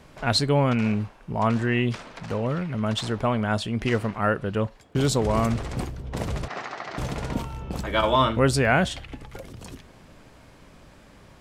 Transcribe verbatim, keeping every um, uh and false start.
Ashley going laundry door. Never mind, she's repelling master. You can peek her from art, Vigil. She's just alone. I got one. Where's the Ash?